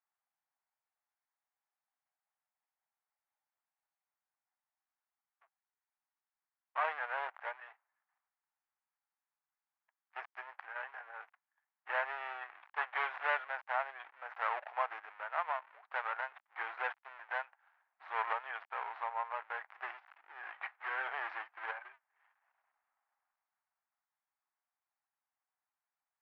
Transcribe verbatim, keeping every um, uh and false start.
Aynen, evet, yani kesinlikle, aynen, evet. Yani, işte, gözler mesela, hani, bir mesela okuma dedim ben ama muhtemelen gözler şimdiden zorlanıyorsa o zamanlar belki de hiç, eee, göremeyecektir yani.